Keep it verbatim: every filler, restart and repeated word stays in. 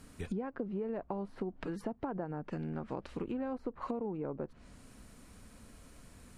Jak wiele osób zapada na ten nowotwór? Ile osób choruje obecnie?